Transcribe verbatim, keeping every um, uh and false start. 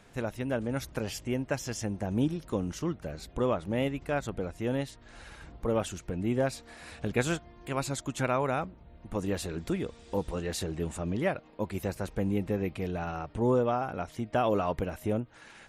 cancelación de al menos trescientas sesenta mil consultas, pruebas médicas, operaciones, pruebas suspendidas. El caso es que vas a escuchar ahora podría ser el tuyo, o podría ser el de un familiar, o quizá estás pendiente de que la prueba, la cita o la operación